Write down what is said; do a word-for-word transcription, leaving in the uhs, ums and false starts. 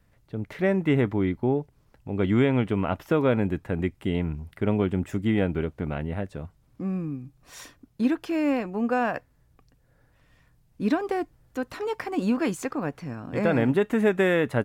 좀 트렌디해 보이고 뭔가 유행을 좀 앞서가는 듯한 느낌, 그런 걸 좀 주기 위한 노력들 많이 하죠. 음, 이렇게 뭔가 이런 데 또 탐닉하는 이유가 있을 것 같아요. 일단 예. 엠지 세대 자체가